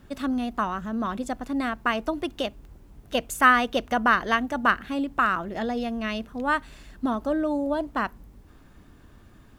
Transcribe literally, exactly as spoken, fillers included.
จะทำไงต่อคะหมอที่จะพัฒนาไปต้องไปเก็บเก็บทรายเก็บกระบะล้างกระบะให้หรือเปล่าหรืออะไรยังไงเพราะว่าหมอก็รู้ว่าแบบ